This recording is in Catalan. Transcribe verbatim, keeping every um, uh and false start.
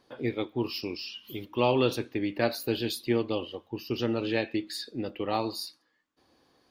I recursos: inclou les activitats de gestió dels recursos energètics naturals